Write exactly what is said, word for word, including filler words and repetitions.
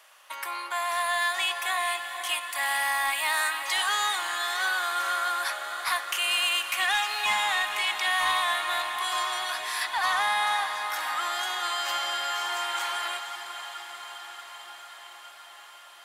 Kembalikan kita yang dulu, hakikatnya tidak mampu aku.